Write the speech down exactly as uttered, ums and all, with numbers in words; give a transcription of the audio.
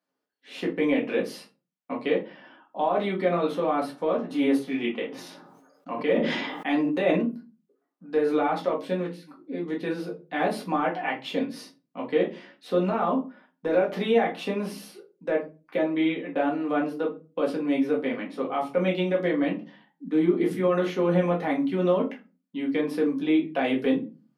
shipping address, okay, or you can also ask for G S T details, okay. And then there's last option which which is as smart actions, okay. So now there are three actions that can be done once the person makes the payment. So after making the payment, do you if you want to show him a thank you note, you can simply type in